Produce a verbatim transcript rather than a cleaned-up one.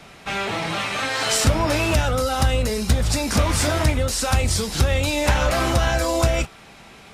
Slowly out of line and drifting closer in your sight, so play it out, I'm wide awake.